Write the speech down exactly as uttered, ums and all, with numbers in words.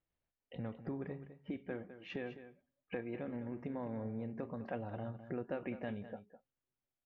En octubre, Hipper y Scheer previeron un último movimiento contra la gran flota británica.